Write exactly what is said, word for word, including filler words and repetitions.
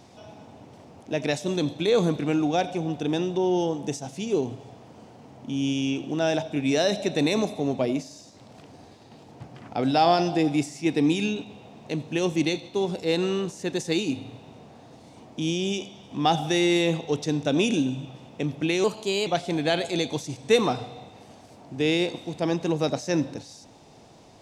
la creación de empleos, en primer lugar, que es un tremendo desafío y una de las prioridades que tenemos como país. Hablaban de diecisiete mil empleos directos en C T C I y más de ochenta mil empleos que va a generar el ecosistema de justamente los data centers.